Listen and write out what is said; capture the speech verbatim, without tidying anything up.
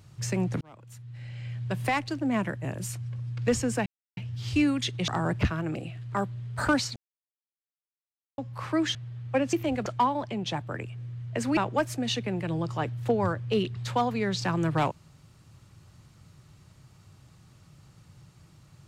fixing the roads. The fact of the matter is, this is a huge issue for our economy, our personal, so crucial. But as we think of it all in jeopardy, as we thought, what's Michigan going to look like four, eight, twelve years down the road?